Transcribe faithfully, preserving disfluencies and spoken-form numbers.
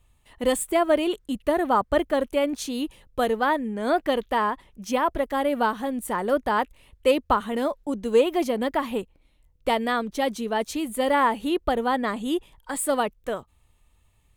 रस्त्यावरील इतर वापरकर्त्यांची पर्वा न करता ज्या प्रकारे वाहन चालवतात ते पाहणं उद्वेगजनक आहे. त्यांना आमच्या जीवाची जराही पर्वा नाही असं वाटतं.